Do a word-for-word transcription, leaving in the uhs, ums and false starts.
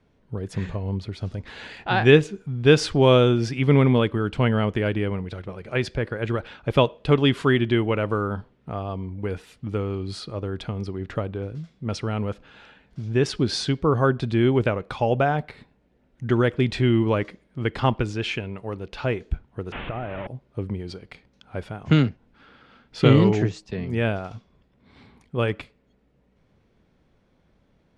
write some poems or something. Uh, this this was, even when we, like, we were toying around with the idea, when we talked about like ice pick or edge, I felt totally free to do whatever um, with those other tones that we've tried to mess around with. This was super hard to do without a callback directly to like the composition or the type or the style of music, I found. Hmm. So interesting. Yeah. Like